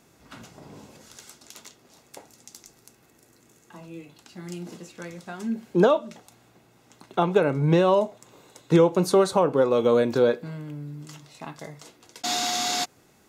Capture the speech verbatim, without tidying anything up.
Are you determining to destroy your phone? Nope. I'm gonna mill the open source hardware logo into it. Mm, shocker.